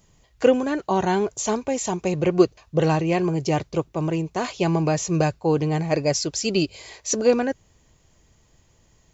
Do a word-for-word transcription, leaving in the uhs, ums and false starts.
Kerumunan orang sampai-sampai berebut berlarian mengejar truk pemerintah yang membawa sembako dengan harga subsidi, sebagaimana